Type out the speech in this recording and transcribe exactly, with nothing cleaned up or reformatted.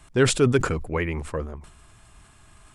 There stood the cook waiting for them.